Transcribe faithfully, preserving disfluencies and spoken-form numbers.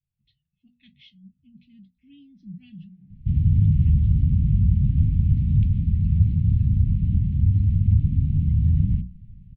for action include Green's gradual